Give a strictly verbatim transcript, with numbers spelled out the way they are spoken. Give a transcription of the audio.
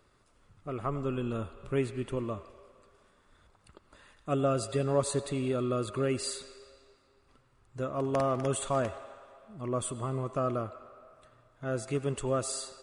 Alhamdulillah, praise be to Allah. Allah's generosity, Allah's grace, the Allah Most High, Allah subhanahu wa ta'ala has given to us